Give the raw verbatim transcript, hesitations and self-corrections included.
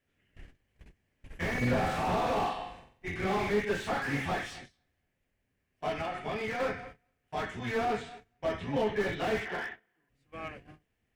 And uh, Allah, He granted the sacrifices for not one year, for two years, but throughout their lifetime.